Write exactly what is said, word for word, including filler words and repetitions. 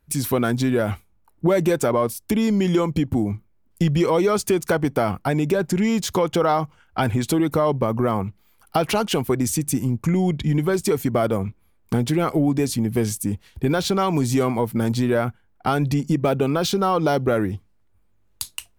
is for Nigeria, wey get about three million people. E be Oyo state capital and e get rich cultural and historical background. Attraction for the city include University of Ibadan, Nigerian oldest university, the National Museum of Nigeria, and the Ibadan National Library.